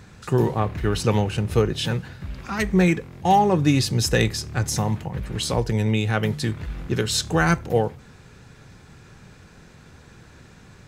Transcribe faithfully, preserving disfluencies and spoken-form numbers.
screw up your slow motion footage. And I've made all of these mistakes at some point, resulting in me having to either scrap or